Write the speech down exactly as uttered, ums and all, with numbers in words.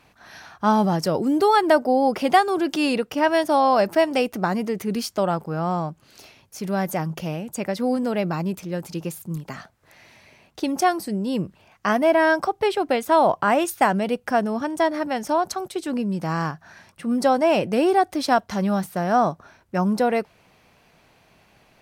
아, 맞아. 운동한다고 계단 오르기 이렇게 하면서 에프엠 데이트 많이들 들으시더라고요. 지루하지 않게 제가 좋은 노래 많이 들려드리겠습니다. 김창수님, 아내랑 커피숍에서 아이스 아메리카노 한잔 하면서 청취 중입니다. 좀 전에 네일 아트샵 다녀왔어요. 명절에